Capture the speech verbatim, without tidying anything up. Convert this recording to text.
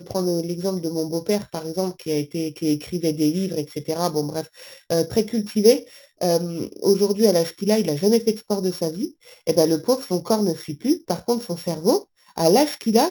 prendre l'exemple de mon beau-père, par exemple, qui a été qui écrivait des livres et cetera, bon bref, heu, très cultivé. Hem, aujourd'hui, à l'âge qu'il a, il a jamais fait de sport de sa vie et bah, le pauvre, son corps ne suit plus. Par contre, son cerveau, à l'âge qu'il a,